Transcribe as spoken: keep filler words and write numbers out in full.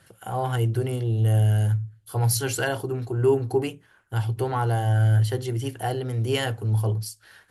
اه هيدوني ال خمستاشر سؤال، اخدهم كلهم كوبي، هحطهم على شات جي بي تي في اقل من دقيقة اكون مخلص.